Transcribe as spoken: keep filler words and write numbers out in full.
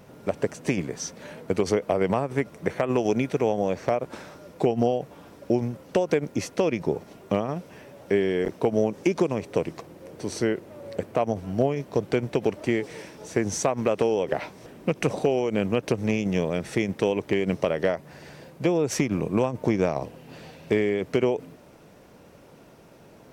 las textiles. Entonces, además de dejarlo bonito, lo vamos a dejar como un tótem histórico, ¿eh? Eh, como un ícono histórico. Entonces, estamos muy contentos porque se ensambla todo acá. Nuestros jóvenes, nuestros niños, en fin, todos los que vienen para acá, debo decirlo, lo han cuidado. Eh, pero